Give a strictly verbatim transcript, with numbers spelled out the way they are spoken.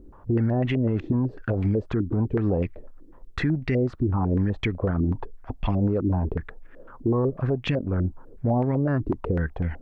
The Imaginations of Mister Gunter Lake, two days behind Mister Grammont upon the Atlantic, were of a gentler, more romantic character.